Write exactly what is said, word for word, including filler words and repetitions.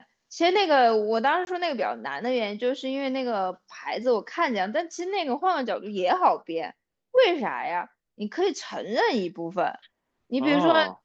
其实那个我当时说那个比较难的原因，就是因为那个牌子我看见，但其实那个换个角度也好编。为啥呀？你可以承认一部分，你比如说、哦、